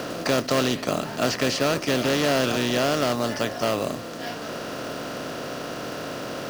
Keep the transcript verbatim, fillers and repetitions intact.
catòlica. Es queixava que el rei Adrià la maltractava.